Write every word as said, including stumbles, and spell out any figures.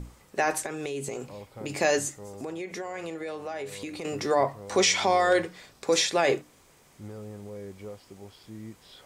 That's amazing, because when you're drawing in real life, you can draw push hard, push light. Million way adjustable seats.